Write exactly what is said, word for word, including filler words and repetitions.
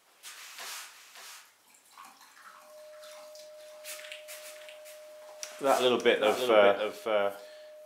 That little bit that of, little uh, bit of uh,